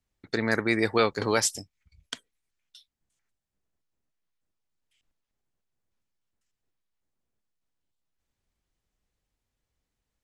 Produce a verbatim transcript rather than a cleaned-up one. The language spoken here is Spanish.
El primer videojuego que jugaste.